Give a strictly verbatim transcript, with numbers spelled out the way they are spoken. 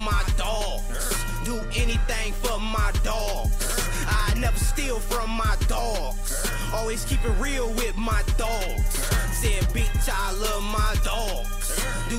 my dogs. Do anything for my dogs. I never steal from my dogs. Always keep it real with my dogs. Said bitch, I love my dogs. Do